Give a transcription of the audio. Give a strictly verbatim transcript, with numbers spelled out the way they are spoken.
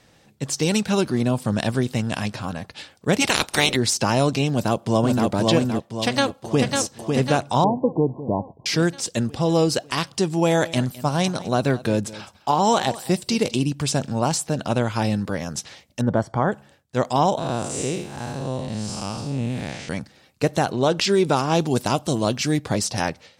It's Danny Pellegrino from Everything Iconic. Ready to upgrade your style game without blowing without your budget? Blowing, blowing Check out Quince. They've got all the good stuff, shirts and polos, activewear, and fine leather goods, all at fifty to eighty percent less than other high-end brands. And the best part? They're all uh, Get that luxury vibe without the luxury price tag.